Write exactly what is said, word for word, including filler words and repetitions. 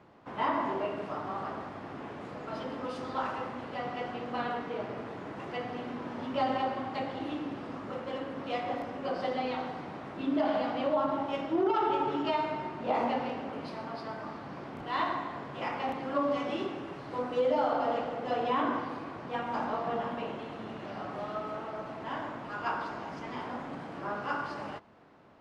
Dan juga kefahman. Maksudnya Rasulullah akan meninggalkan mimbar dia, akan meninggalkan mutakiin, bertelut di atas duduk sana yang indah, yang mewah. Dia turun, dia tinggal, dia akan mengikuti sama-sama. Dan dia akan tolong jadi pembela pada kita yang yang tak apa nak baik ini. Ya Allah, harap sangat-sangat, harap sangat.